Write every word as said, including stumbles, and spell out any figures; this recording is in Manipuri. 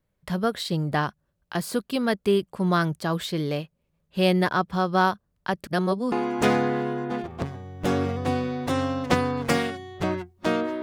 ꯊꯕꯛꯁꯤꯡꯗ ꯑꯁꯨꯛꯀꯤ ꯃꯇꯤꯛ ꯈꯨꯃꯥꯡ ꯆꯥꯎꯁꯤꯜꯂꯦ, ꯍꯦꯟꯅ ꯑꯐꯕ ꯑꯃꯕꯨ